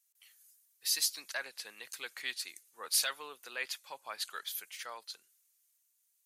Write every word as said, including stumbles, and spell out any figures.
Assistant editor Nicola Cuti wrote several of the later Popeye scripts for Charlton.